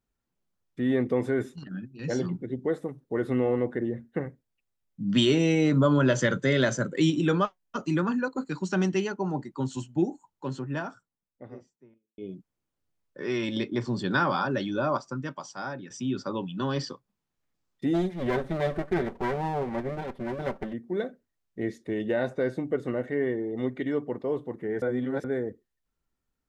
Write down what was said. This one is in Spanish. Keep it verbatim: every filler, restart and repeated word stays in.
Sí, entonces ya le Eso. quité su puesto, por eso no, no quería. Bien, vamos, la acerté, la acerté. Y, y lo más, y lo más loco es que justamente ella como que con sus bugs, con sus lag, Ajá. este, eh, le, le funcionaba, ¿ah? Le ayudaba bastante a pasar y así, o sea, dominó eso. Sí, y ya al final creo que del juego, más bien al final de la película, este, ya hasta es un personaje muy querido por todos, porque esa Dilma es de